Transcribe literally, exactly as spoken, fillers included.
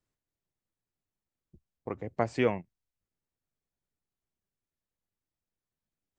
porque es pasión.